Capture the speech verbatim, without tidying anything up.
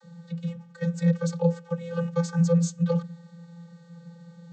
gegeben, können Sie etwas aufpolieren, was ansonsten doch